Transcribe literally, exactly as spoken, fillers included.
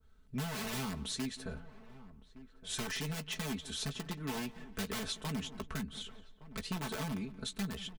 No alarm seized her. So she had changed to such a degree that it astonished the prince, but he was only astonished.